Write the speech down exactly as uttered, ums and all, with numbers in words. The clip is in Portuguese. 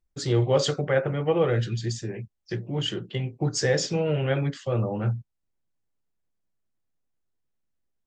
Assim, eu gosto de acompanhar também o Valorant, não sei se você, você curte. Quem curte C S não, não é muito fã, não, né?